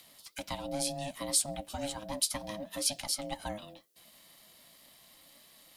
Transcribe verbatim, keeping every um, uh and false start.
est alors désigné à l'Assemblée provisoire d'Amsterdam ainsi qu'à celle de Hollande.